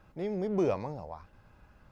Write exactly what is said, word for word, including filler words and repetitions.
นี่มึงไม่เบื่อมั้งเหรอวะ